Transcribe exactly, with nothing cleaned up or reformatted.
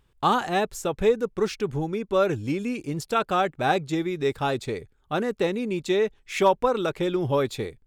આ ઍપ સફેદ પૃષ્ઠભૂમિ પર લીલી ઇન્સ્ટાકાર્ટ બેગ જેવી દેખાય છે અને તેની નીચે 'શૉપર' લખેલું હોય છે.